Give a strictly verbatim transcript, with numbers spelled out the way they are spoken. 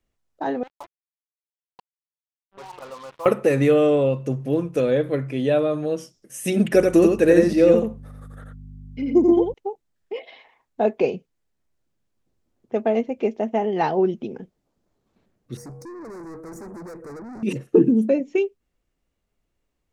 A lo mejor, Pues a lo mejor te dio tu punto, ¿eh? Porque ya vamos cinco tú, tres yo. ok, ¿te parece que esta sea la última? Pues si quieres, me parece que ya todo. Pues sí.